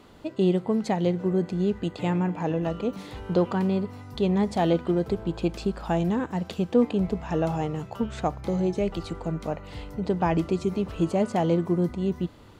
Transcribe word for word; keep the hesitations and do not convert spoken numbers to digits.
এইরকম চালের গুঁড়ো দিয়ে পিঠে আমার ভালো লাগে। দোকানের কেনা চালের গুঁড়োতে পিঠে ঠিক হয় না, আর খেতেও কিন্তু ভালো হয় না, খুব শক্ত হয়ে যায় কিছুক্ষণ পর। কিন্তু বাড়িতে যদি ভেজা চালের গুঁড়ো দিয়ে পিঠে